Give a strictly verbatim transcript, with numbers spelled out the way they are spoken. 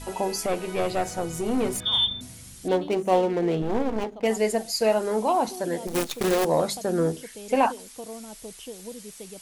consegue viajar sozinhas, não tem problema nenhum, né? Porque às vezes a pessoa ela não gosta, né? Tem gente que não gosta, não, sei lá.